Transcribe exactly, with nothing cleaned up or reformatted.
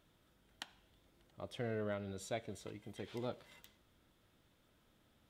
I'll turn it around in a second so you can take a look.